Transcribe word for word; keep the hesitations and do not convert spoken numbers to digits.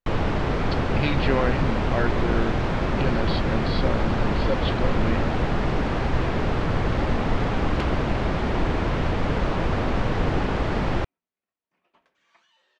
He joined Arthur Guinness and Son, and subsequently